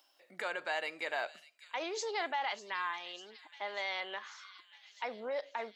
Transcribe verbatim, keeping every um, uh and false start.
go to bed and get up? I usually go to bed at nine, and then I re- I